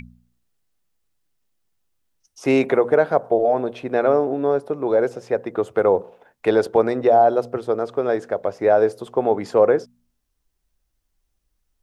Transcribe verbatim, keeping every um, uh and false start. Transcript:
Sí, creo que era Japón o China, era uno de estos lugares asiáticos, pero que les ponen ya a las personas con la discapacidad estos como visores.